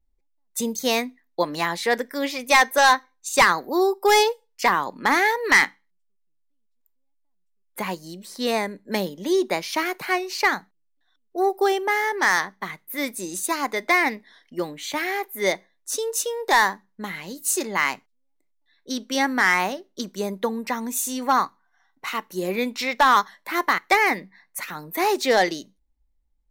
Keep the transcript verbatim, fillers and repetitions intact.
今天我们要说的故事叫做《小乌龟找妈妈》。在一片美丽的沙滩上，乌龟妈妈把自己下的蛋用沙子轻轻地埋起来，一边埋一边东张西望，怕别人知道她把蛋藏在这里。